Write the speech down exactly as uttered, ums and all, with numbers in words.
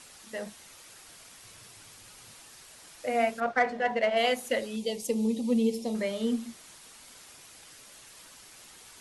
Então, é, aquela parte da Grécia ali deve ser muito bonito também.